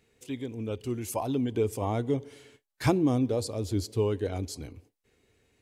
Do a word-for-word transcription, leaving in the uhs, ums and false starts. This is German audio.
beschäftigen und natürlich vor allem mit der Frage, kann man das als Historiker ernst nehmen?